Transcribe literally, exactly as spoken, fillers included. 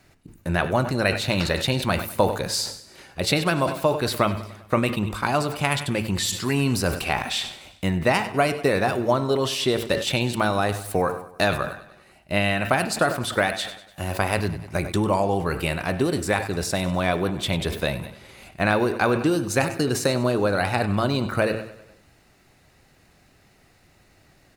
And that one thing that I changed, I changed my focus. I changed my mo- focus from, from making piles of cash to making streams of cash. And that right there, that one little shift that changed my life forever. And if I had to start from scratch, if I had to like do it all over again, I'd do it exactly the same way. I wouldn't change a thing. And I would I would do exactly the same way whether I had money and credit